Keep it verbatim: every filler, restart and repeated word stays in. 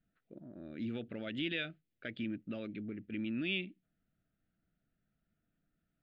его проводили, какие методологии были применены.